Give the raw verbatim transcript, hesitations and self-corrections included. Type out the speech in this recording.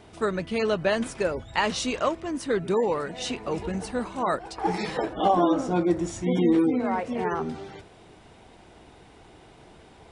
For Michaela Bensko, as she opens her door, she opens her heart. Oh, so good to see you. Here I am.